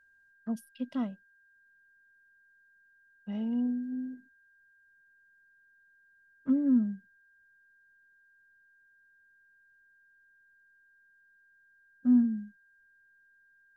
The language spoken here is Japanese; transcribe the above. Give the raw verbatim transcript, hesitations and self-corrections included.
助けたい。えー、うん、うん。